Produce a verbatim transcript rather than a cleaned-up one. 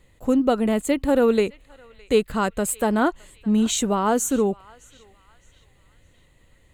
खून बघण्याचे ठरवले. ते खात असताना मी श्वास रोख